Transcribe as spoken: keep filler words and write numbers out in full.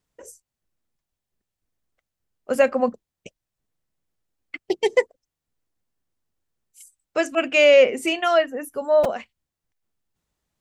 O sea, como, pues porque sí, no, es, es como,